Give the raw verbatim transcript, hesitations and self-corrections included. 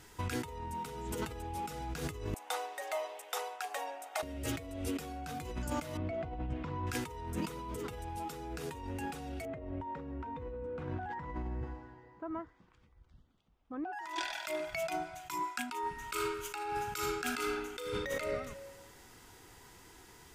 Toma, bonito.